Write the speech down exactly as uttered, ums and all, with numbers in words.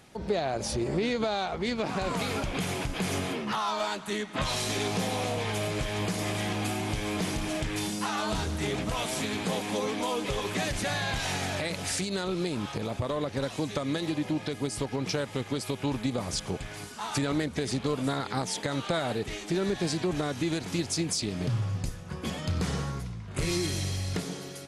Copiarsi, viva, viva, viva. Avanti prossimo, avanti prossimo col mondo che c'è. È finalmente la parola che racconta meglio di tutte questo concerto e questo tour di Vasco. Finalmente si torna a scantare, finalmente si torna a divertirsi insieme.